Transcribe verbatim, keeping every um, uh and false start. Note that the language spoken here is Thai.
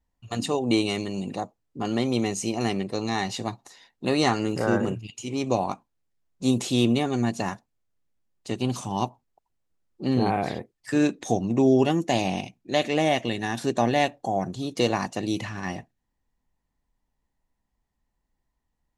มันโชคดีไงมันเหมือนกับมันไม่มีแมนซีอะไรมันก็ง่ายใช่ป่ะแล้วอย่างหนึ่งใช่คือเหมือนที่พี่บอกอะยิงทีมเนี่ยมันมาจากเจอร์เก้นคล็อปอืมใช่คือผมดูตั้งแต่แรกๆเลยนะคือตอนแรกก่อนที่เจอร์ราร์ดจะรีไทร์อะ